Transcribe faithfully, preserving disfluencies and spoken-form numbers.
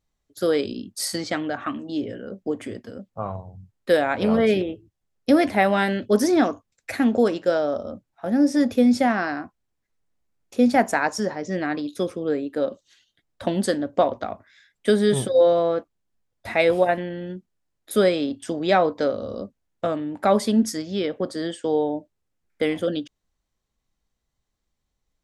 最吃香的行业了，我觉得。哦，对啊，因了解。为因为台湾，我之前有看过一个，好像是天下天下杂志还是哪里做出的一个统整的报道，就是嗯说台湾最主要的嗯高薪职业，或者是说等于说你